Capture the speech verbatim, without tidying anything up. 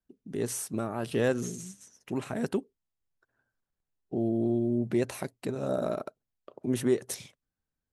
بيسمع جاز طول حياته وبيضحك كده ومش بيقتل.